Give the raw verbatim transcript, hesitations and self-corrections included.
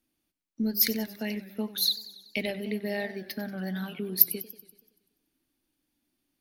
Mozilla Firefox erabili behar ditudan ordenagailu guztietan.